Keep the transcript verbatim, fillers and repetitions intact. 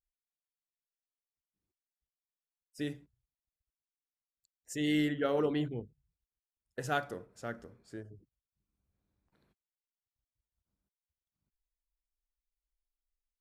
Sí, sí, yo hago lo mismo. Exacto, exacto, sí. Sí.